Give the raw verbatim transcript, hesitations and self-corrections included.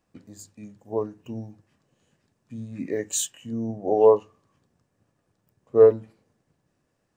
is equal to p x cube over twelve